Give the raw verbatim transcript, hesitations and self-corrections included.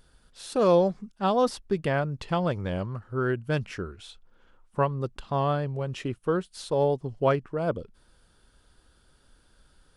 So Alice began telling them her adventures, from the time when she first saw the White Rabbit.